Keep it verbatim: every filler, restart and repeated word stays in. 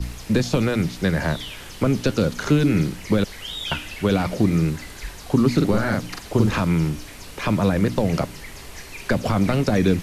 dissonance เนี่ยนะฮะมันจะเกิดขึ้นเวลาเวลาคุณคุณรู้สึกว่าคุณทำทำอะไรไม่ตรงกับกับความตั้งใจเดิม